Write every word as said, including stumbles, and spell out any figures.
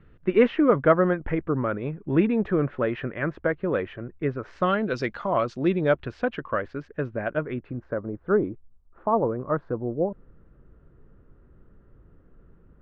The issue of government paper money leading to inflation and speculation is assigned as a cause leading up to such a crisis as that of eighteen seventy-three, following our Civil War.